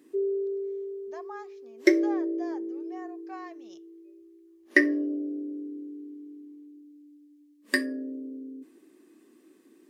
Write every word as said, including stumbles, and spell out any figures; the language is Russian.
Домашний, ну да, да, двумя руками.